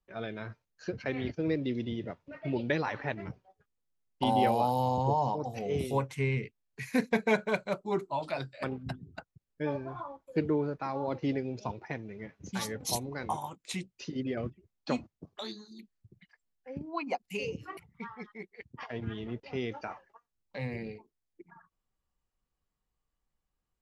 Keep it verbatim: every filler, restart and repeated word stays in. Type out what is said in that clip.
อะไรนะใครมีเครื่องเล่น ดี วี ดี แบบหมุนได้หลายแผ่นอะทีเดียวอ่ะโคตรเท่โคตรเท่พูดพร้อมกันมันเออคือดู Star Wars ทีนึงสองแผ่นอย่างเงี้ยใส่ไปพร้อมกันทีเดียวจบโอ้ยอยากเท่ใครมีนี่เท่จัดเออ